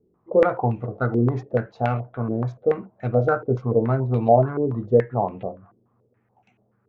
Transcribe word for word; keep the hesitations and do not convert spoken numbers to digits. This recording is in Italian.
Quella con protagonista Charlton Heston è basata sul romanzo omonimo di Jack London.